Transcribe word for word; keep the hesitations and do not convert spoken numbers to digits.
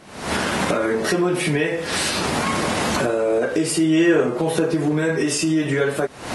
euh, une très bonne fumée. Euh, essayez, euh, constatez vous-même, essayez du alpha.